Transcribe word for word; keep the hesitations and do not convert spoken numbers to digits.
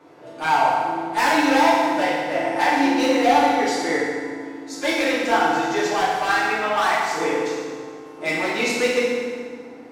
Now, how do you activate that? How do you get it out of your spirit? Speaking in tongues is just like finding a light switch. And when you speak in